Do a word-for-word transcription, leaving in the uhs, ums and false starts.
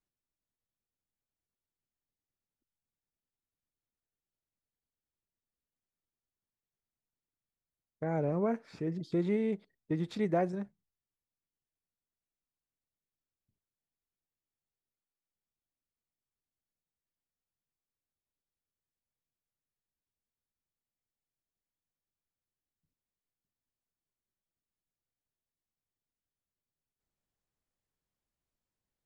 Caramba, cheio de, cheio de, cheio de utilidades, né?